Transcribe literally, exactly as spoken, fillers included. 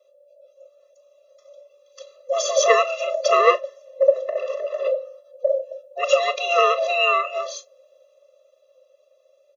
This is our heat tap. What you're looking at here is